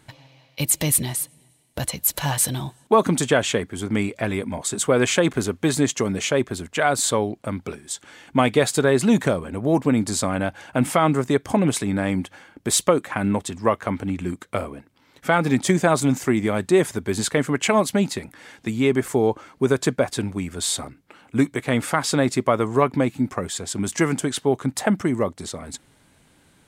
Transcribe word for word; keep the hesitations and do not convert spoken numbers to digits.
It's business, but it's personal. Welcome to Jazz Shapers with me, Elliot Moss. It's where the shapers of business join the shapers of jazz, soul and blues. My guest today is Luke Owen, award-winning designer and founder of the eponymously named bespoke hand-knotted rug company Luke Owen. Founded in two thousand three, the idea for the business came from a chance meeting the year before with a Tibetan weaver's son. Luke became fascinated by the rug-making process and was driven to explore contemporary rug designs.